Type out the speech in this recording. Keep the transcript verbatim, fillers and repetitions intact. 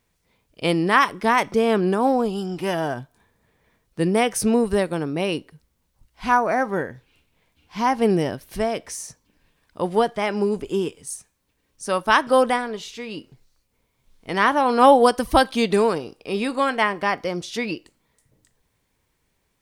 and not goddamn knowing uh, the next move they're going to make. However, having the effects of what that move is. So if I go down the street and I don't know what the fuck you're doing, and you're going down goddamn street,